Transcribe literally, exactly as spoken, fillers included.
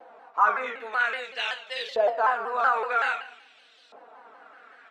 अभी तुम्हारे जाते शैतान हुआ होगा।